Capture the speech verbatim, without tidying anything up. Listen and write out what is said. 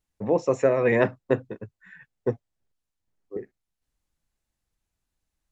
Bon, ça sert à rien. Oui.